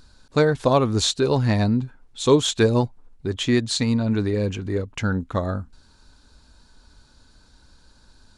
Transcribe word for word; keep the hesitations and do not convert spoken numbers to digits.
Claire thought of the still hand, so still that she had seen under the edge of the upturned car.